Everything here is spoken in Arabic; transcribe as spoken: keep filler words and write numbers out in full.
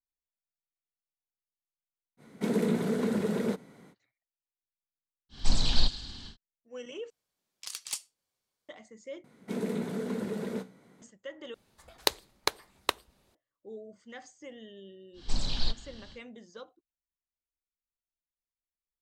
وليه اساسات الستات دلوقتي وفي نفس ال... نفس المكان بالظبط